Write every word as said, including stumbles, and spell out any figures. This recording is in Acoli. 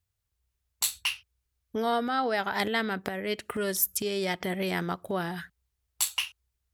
Ngo ma oweko alama pa red cross tye yataria makwar?